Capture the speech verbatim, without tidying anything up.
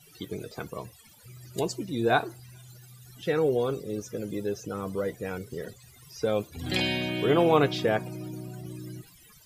keeping the tempo. Once we do that, channel one is going to be this knob right down here. So we're going to want to check